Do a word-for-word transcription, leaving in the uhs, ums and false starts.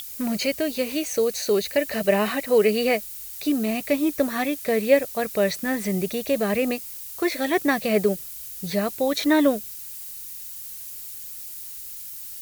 मुझे तो यही सोच सोचकर घबराहट हो रही है कि मैं कहीं तुम्हारे करियर और पर्सनल ज़िंदगी के बारे में कुछ गलत ना कह दूँ या पूछ ना लूँ।